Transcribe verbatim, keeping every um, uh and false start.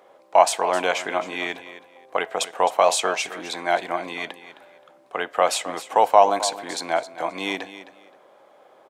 Phosphor LearnDash we don't need. BuddyPress profile search, if you're using that, you don't need. BuddyPress remove profile links, if you're using that, don't need.